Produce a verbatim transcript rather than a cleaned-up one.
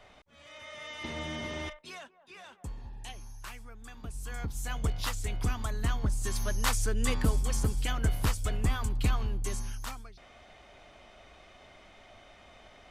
Yeah, yeah. Hey, I remember syrup sandwiches and crime allowances. Finesse a nigga with some counterfeits, but now I'm counting this.